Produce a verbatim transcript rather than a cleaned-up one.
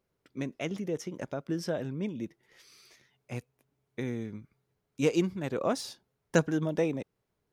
men alle de der ting er bare blevet så almindeligt, at øh, ja, enten er det os, der er blevet mondane,